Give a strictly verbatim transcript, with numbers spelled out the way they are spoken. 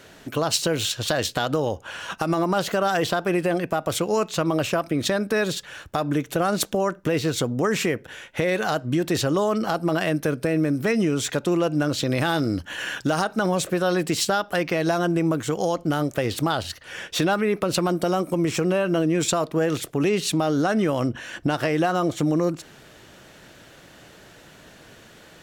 clusters sa estado. Ang mga maskara ay sa pinitang ipapasuot sa mga shopping centers, public transport, places of worship, hair at beauty salon at mga entertainment venues katulad ng sinehan. Lahat ng hospitality staff ay kailangan ding magsuot ng face mask. Sinabi ni pansamantalang komisyoner ng New South Wales Police, Mal Lanyon, na kailangang sumunod